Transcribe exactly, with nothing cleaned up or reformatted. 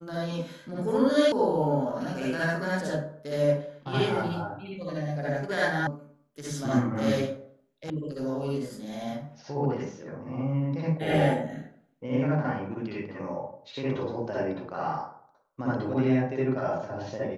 なに、もうコロナ以降、なんか行かなくなっちゃって、はい家で見は見ることがないから楽だなってしいはい。うんまっうん。て、見ることが多いですね。そうですよね。結え構、え。映画館行くって言っても、チケット取ったりとか、まあ、どこでやってるか探したり